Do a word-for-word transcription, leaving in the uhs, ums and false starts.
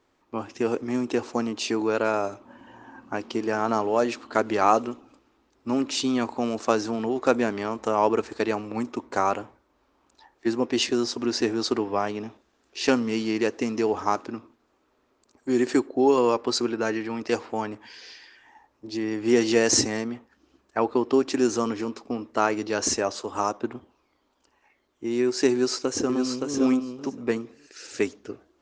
Bom, meu interfone antigo era aquele analógico cabeado. Não tinha como fazer um novo cabeamento, a obra ficaria muito cara. Fiz uma pesquisa sobre o serviço do Wagner, chamei ele, atendeu rápido, verificou a possibilidade de um interfone de via G S M, é o que eu estou utilizando junto com o tag de acesso rápido, e o serviço está sendo, tá sendo muito bem feito.